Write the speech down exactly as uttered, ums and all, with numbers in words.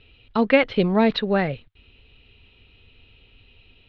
I'll get him right away.